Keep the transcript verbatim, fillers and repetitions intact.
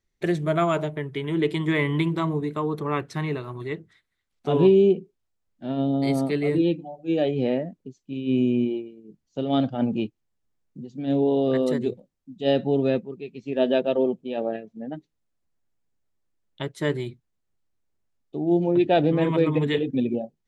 Interest बना हुआ था कंटिन्यू, लेकिन जो एंडिंग था मूवी का वो थोड़ा अच्छा नहीं लगा मुझे। तो अभी अ, इसके लिए। अभी एक मूवी आई है इसकी, सलमान खान की, जिसमें वो अच्छा जो जी। जयपुर वयपुर के किसी राजा का रोल किया हुआ है उसने ना। अच्छा जी। तो वो मूवी का अभी मैं मेरे को एक मतलब दिन मुझे क्लिप मिल गया।